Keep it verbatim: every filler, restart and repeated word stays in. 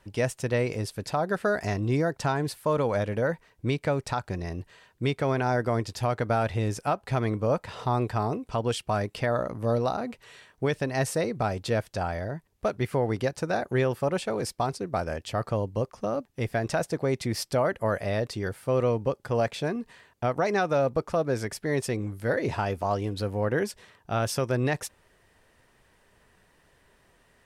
Guest today is photographer and New York Times photo editor Mikko Takkunen. Mikko and I are going to talk about his upcoming book, Hong Kong, published by Kara Verlag, with an essay by Jeff Dyer. But before we get to that, Real Photo Show is sponsored by the Charcoal Book Club, a fantastic way to start or add to your photo book collection. Uh, right now, the book club is experiencing very high volumes of orders, uh, so the next